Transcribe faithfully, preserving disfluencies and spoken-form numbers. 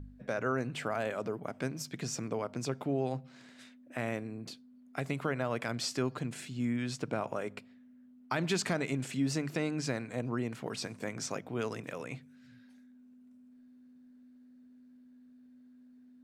better and try other weapons because some of the weapons are cool. And I think right now, like, I'm still confused about, like, I'm just kind of infusing things and, and reinforcing things like willy-nilly.